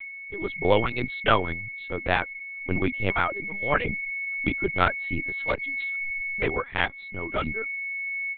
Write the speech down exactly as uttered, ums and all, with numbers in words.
It was blowing and snowing, so that when we came out in the morning, we could not see the sledges. They were half snowed under.